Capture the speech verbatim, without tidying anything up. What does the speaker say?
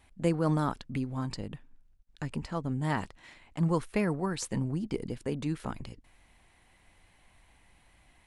They will not be wanted. I can tell them that, and will fare worse than we did if they do find it.